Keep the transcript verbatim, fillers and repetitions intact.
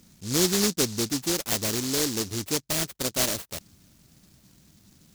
मोजणी पद्दतीचेर आदारिल्ले लघुचे पांच प्रकार आसतात.